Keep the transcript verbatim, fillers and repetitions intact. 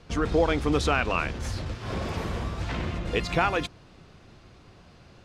Reporting from the sidelines. It's college